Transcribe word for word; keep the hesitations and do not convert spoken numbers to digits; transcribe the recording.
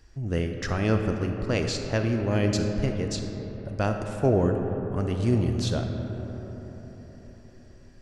They triumphantly placed heavy lines of pickets about the ford on the Union side.